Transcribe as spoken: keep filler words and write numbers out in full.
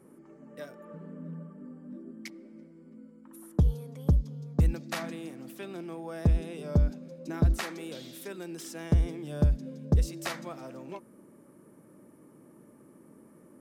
Yeah. In the party and I'm feeling away, yeah. Now tell me, are you feeling the same, yeah? Yeah, she talk, but I don't want